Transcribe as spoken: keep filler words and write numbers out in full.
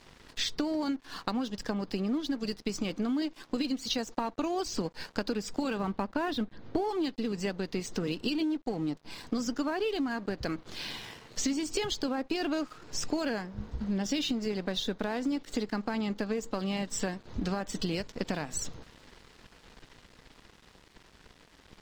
что он, а может быть, кому-то и не нужно будет объяснять, но мы увидим сейчас по опросу, который скоро вам покажем, помнят люди об этой истории или не помнят. Но заговорили мы об этом в связи с тем, что, во-первых, скоро, на следующей неделе большой праздник, телекомпании эн тэ вэ исполняется двадцать лет, это раз.